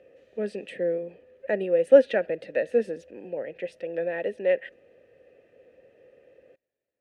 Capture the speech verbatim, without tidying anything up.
wasn't true. Anyways, let's jump into this. This is more interesting than that, isn't it?